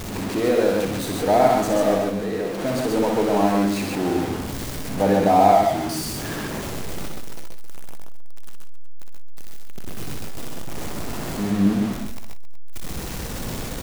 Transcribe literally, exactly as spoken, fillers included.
inteira, estruturar, começar a vender, apenas fazer uma coisa mais, tipo, variedades. Uhum.